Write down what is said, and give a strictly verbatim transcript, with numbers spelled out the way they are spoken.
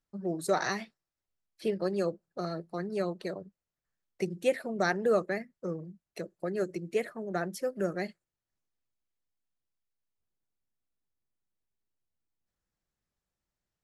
hù dọa ấy. Phim có nhiều uh, có nhiều kiểu tình tiết không đoán được ấy. Ừ, kiểu có nhiều tình tiết không đoán trước được ấy.